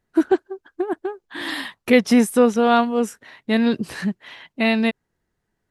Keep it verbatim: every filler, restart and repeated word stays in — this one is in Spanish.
Qué chistoso ambos. En el, en